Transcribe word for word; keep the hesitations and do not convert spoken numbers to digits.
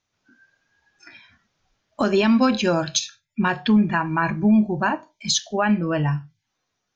Odhiambo George matunda marbungu bat eskuan duela.